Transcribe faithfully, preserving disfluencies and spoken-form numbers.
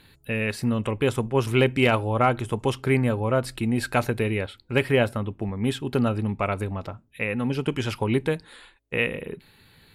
ε, στην νοοτροπία, στο πώς βλέπει η αγορά και στο πώς κρίνει η αγορά της κινήσεις κάθε εταιρείας. Δεν χρειάζεται να το πούμε εμείς, ούτε να δίνουμε παραδείγματα. Ε, νομίζω ότι όποιος ασχολείται, ε,